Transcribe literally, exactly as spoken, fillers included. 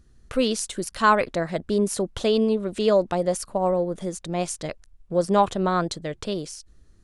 priest, whose character had been so plainly revealed by this quarrel with his domestic, was not a man to their taste.